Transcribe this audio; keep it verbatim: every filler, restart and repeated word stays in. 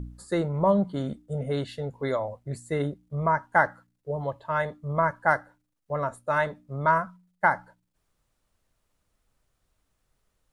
say monkey in Haitian Creole. You say macaque. One more time, macaque. One last time, macaque.